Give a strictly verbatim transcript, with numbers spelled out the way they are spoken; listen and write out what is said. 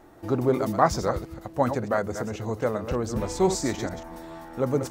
Goodwill Ambassador appointed by the Saint Lucia Hotel and Tourism Association, Levens